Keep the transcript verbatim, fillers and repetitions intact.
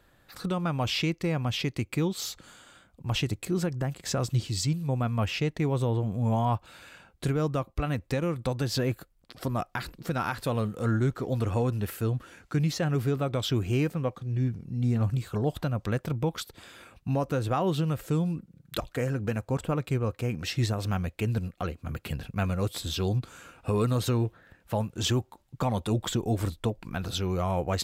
Het gedaan met Machete en Machete Kills. Machete Kills heb ik denk ik zelfs niet gezien, maar met Machete was al zo... Uh, terwijl dat Planet Terror, dat is eigenlijk... Ik vind dat echt, vind dat echt wel een, een leuke, onderhoudende film. Ik kan niet zeggen hoeveel dat ik dat zou geven, dat ik nu niet, nog niet gelogd en op Letterboxd. Maar het is wel zo'n film dat ik eigenlijk binnenkort wel een keer wil kijken. Misschien zelfs met mijn kinderen. Allee, met mijn kinderen. Met mijn oudste zoon. Gewoon al zo van, zo kan het ook zo over de top. Met zo, ja, wat is